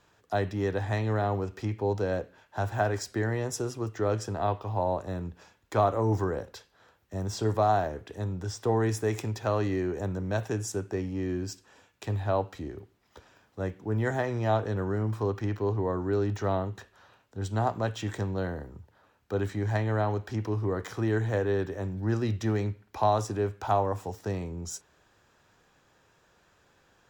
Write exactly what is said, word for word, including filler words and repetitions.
idea to hang around with people that have had experiences with drugs and alcohol and got over it and survived, and the stories they can tell you and the methods that they used can help you. Like when you're hanging out in a room full of people who are really drunk, there's not much you can learn. But if you hang around with people who are clear-headed and really doing positive, powerful things,